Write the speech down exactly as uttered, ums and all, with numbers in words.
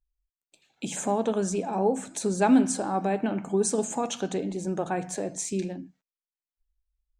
Ich fordere Sie auf, zusammenzuarbeiten und größere Fortschritte in diesem Bereich zu erzielen.